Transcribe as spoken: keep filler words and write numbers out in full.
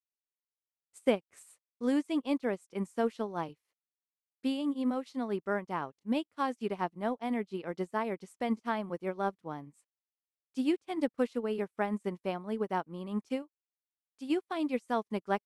six. Losing interest in social life. Being emotionally burnt out may cause you to have no energy or desire to spend time with your loved ones. Do you tend to push away your friends and family without meaning to? Do you find yourself neglecting